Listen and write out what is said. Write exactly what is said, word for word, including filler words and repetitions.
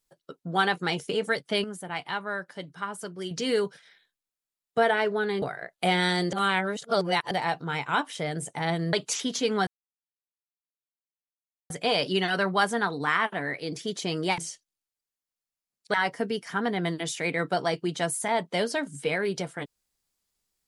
one of my favorite things that I ever could possibly do, but I wanted more. And I looked at my options, and like teaching was it. You know, there wasn't a ladder in teaching yet. I could become an administrator, but like we just said, those are very different